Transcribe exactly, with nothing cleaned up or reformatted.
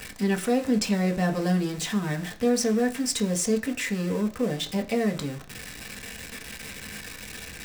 In a fragmentary Babylonian charm, there is a reference to a sacred tree or bush at Eridu.